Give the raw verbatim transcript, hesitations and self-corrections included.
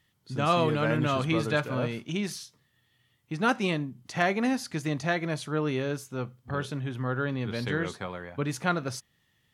No, he no, no, no. He's definitely death? he's he's not the antagonist because the antagonist really is the person who's murdering the, the Avengers. Serial killer, yeah. But he's kind of the